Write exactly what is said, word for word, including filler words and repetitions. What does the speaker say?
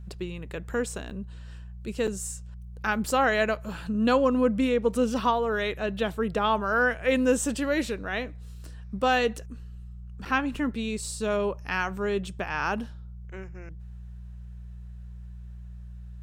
to being a good person, because I'm sorry, I don't, no one would be able to tolerate a Jeffrey Dahmer in this situation, right? But having her be so average bad, mm-hmm.